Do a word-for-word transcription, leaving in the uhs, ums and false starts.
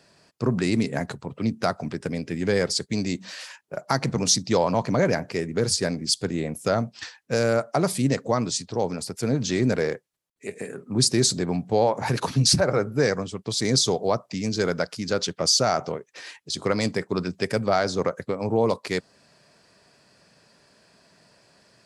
problemi e anche opportunità completamente diverse. Quindi eh, anche per un C T O, no, che magari ha anche diversi anni di esperienza, eh, alla fine quando si trova in una situazione del genere, eh, lui stesso deve un po' ricominciare da zero in un certo senso, o attingere da chi già c'è passato. E sicuramente quello del Tech Advisor è un ruolo che